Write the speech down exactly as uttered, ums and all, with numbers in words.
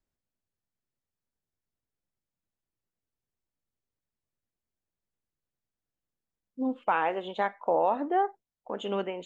Não faz, a gente acorda, continua dentro